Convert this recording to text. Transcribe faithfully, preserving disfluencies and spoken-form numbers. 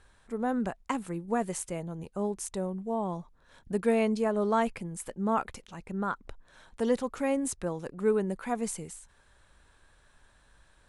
Remember every weather stain on the old stone wall, the grey and yellow lichens that marked it like a map, the little crane spill that grew in the crevices.